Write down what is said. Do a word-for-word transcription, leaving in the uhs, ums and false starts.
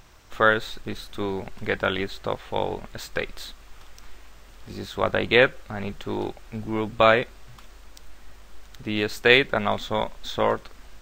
First is to get a list of all states. This is what I get. I need to group by the state and also sort